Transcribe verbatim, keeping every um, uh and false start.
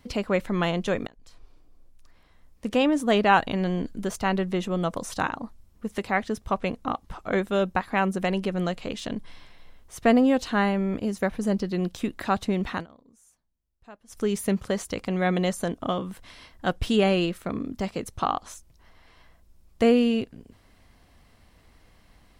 take away from my enjoyment. The game is laid out in the standard visual novel style, with the characters popping up over backgrounds of any given location. Spending your time is represented in cute cartoon panels, purposefully simplistic and reminiscent of a P A from decades past. They